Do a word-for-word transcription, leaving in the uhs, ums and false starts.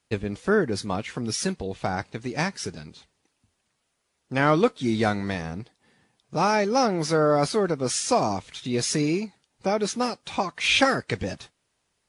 have inferred as much from the simple fact of the accident. "Now look ye, young man, thy lungs are a sort of a soft, d'ye see? Thou dost not talk shark a bit."